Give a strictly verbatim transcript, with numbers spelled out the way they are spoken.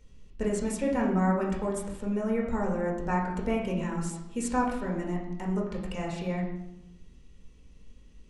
But as Mister Dunbar went towards the familiar parlor at the back of the banking house, he stopped for a minute and looked at the cashier.